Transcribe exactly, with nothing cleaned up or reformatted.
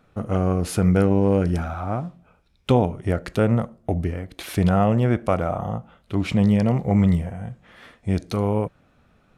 jsem byl já. To, jak ten objekt finálně vypadá, to už není jenom o mně, je to